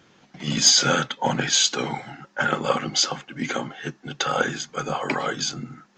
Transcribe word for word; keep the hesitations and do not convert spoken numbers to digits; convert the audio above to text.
He sat on a stone and allowed himself to become hypnotized by the horizon.